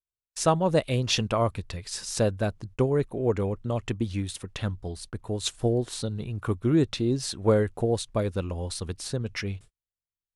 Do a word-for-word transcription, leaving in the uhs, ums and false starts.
Some of the ancient architects said that the Doric order ought not to be used for temples because faults and incongruities were caused by the loss of its symmetry.